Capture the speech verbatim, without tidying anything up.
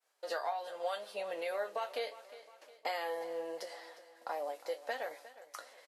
These are all in one humanure bucket, and I liked it better.